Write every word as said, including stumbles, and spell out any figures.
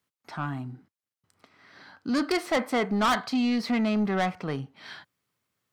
time. Lucas had said not to use her name directly.